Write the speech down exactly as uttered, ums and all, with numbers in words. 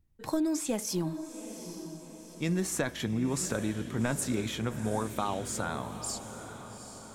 Prononciation. In this section, we will study the pronunciation of more vowel sounds.